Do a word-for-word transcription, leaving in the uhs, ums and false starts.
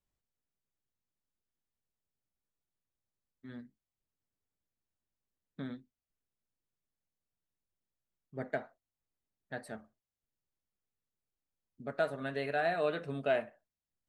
हम्म। हम्म। भट्टा। अच्छा। भट्टा सबने देख रहा है, और जो ठुमका है